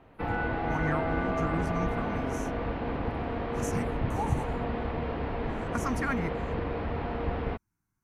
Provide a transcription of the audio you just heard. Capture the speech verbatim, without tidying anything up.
on your old Jerusalem cronies. It's like, oh, that's what I'm telling you.